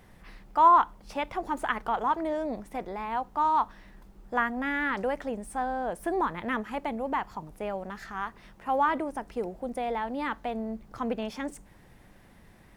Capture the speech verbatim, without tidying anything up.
ก็เช็ดทำความสะอาดก่อนรอบนึงเสร็จแล้วก็ล้างหน้าด้วยคลีนเซอร์ซึ่งหมอแนะนำให้เป็นรูปแบบของเจลนะคะเพราะว่าดูจากผิวคุณเจแล้วเนี่ยเป็นคอมบิเนชั่น